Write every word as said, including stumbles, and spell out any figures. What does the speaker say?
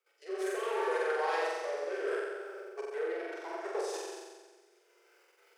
you'll find that our lives are littered with very uncomfortable situations.